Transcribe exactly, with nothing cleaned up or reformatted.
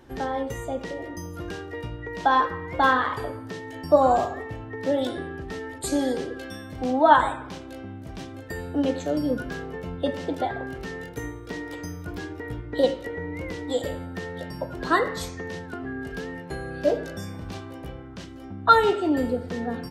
Five seconds. Five, five, four, three, two, one. Make sure you hit the bell. Hit, yeah, yeah. Punch, hit, or you can use your finger.